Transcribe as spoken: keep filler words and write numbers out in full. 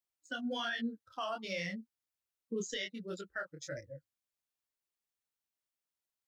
someone called in who said he was a perpetrator.